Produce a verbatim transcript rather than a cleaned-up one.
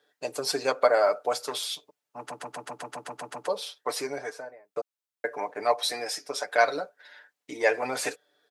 Entonces ya para puestos, pues sí es necesaria. Entonces como que no, pues sí necesito sacarla y algunas